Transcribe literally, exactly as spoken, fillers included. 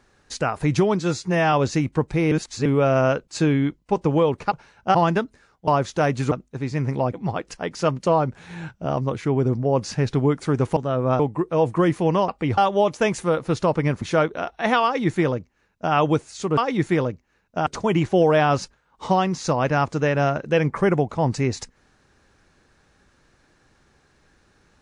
stuff. He joins us now as he prepares to uh, to put the World Cup behind him. Five stages, if he's anything like it, might take some time. Uh, I'm not sure whether Wads has to work through the follow uh, of grief or not. Uh, Wads, thanks for, for stopping in for the show. Uh, how are you feeling uh, with sort of, how are you feeling uh, twenty-four hours hindsight after that uh, that incredible contest?